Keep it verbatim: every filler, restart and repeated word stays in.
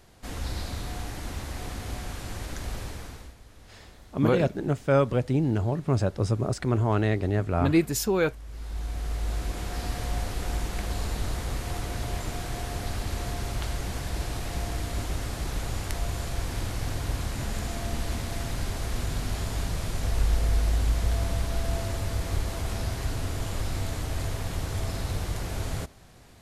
Ja, men det är ett något förberett innehåll på något sätt. Och så ska man ha en egen jävla... Men det är inte så jag...